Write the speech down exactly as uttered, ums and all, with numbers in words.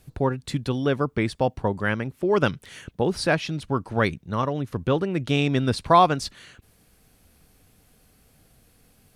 purported to deliver baseball programming for them. Both sessions were great, not only for building the game in this province,